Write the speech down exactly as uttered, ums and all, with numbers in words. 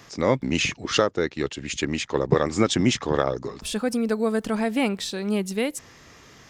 No, miś uszatek i oczywiście miś kolaborant, znaczy miś koralgold. Przychodzi mi do głowy trochę większy niedźwiedź.